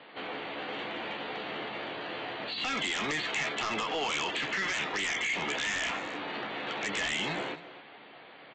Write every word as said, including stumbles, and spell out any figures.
Sodium is kept under oil to prevent reaction with air. Again,